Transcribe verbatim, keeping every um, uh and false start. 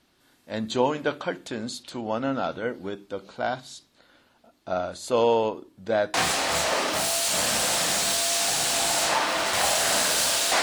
and join the curtains to one another with the clasp uh, so that